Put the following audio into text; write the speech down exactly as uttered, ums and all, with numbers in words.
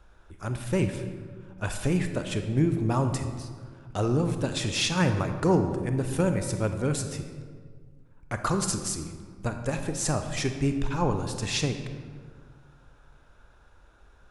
And faith, a faith that should move mountains, a love that should shine like gold in the furnace of adversity, a constancy that death itself should be powerless to shake.